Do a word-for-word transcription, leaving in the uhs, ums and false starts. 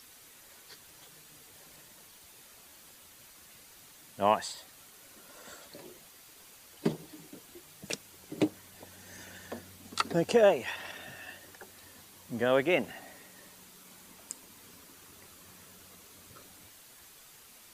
Nice. Okay, go again.